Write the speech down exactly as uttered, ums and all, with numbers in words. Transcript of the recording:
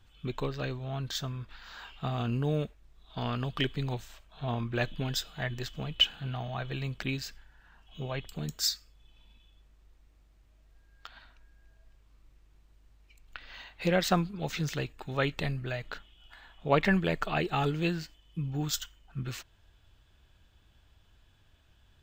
because I want some uh, no uh, no clipping of um, black points at this point. And now I will increase white points. Here are some options like white and black. White and black I always boost before